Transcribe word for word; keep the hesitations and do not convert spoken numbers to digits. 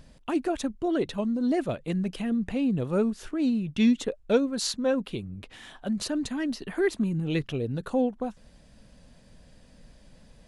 I got a bullet on the liver in the campaign of oh three due to over-smoking, and sometimes it hurts me a little in the cold weather.